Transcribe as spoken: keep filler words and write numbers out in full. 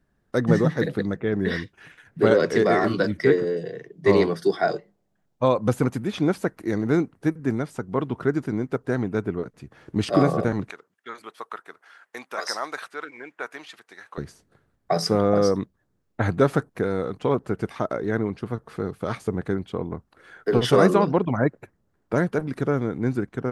اجمد واحد في المكان يعني. دلوقتي بقى عندك فالفكره آه، الدنيا اه مفتوحة قوي. اه بس ما تديش لنفسك، يعني لازم تدي لنفسك برضو كريدت ان انت بتعمل ده دلوقتي. مش كل الناس اه، بتعمل كده، مش كل الناس بتفكر كده. انت كان حصل عندك اختيار ان انت تمشي في اتجاه كويس. حصل حصل. فاهدافك آه، ان شاء الله تتحقق يعني، ونشوفك في, في احسن مكان ان شاء الله. ان بس انا شاء عايز اقعد الله. برضو معاك. تعالى نتقابل كده، ننزل كده